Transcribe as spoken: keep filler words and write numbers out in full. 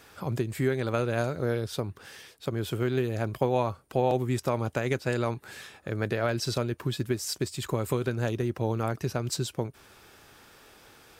om det er en fyring eller hvad det er, øh, som, som jo selvfølgelig han prøver, prøver at overbevise om, at der ikke er tale om. Øh, men det er jo altid sådan lidt pudsigt, hvis, hvis de skulle have fået den her idé på nøjagtigt samme tidspunkt.